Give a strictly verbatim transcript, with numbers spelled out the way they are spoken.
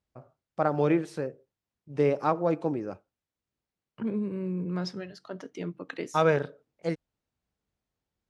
para morirse de agua y comida? Mm, más o menos, ¿cuánto tiempo crees? A ver, el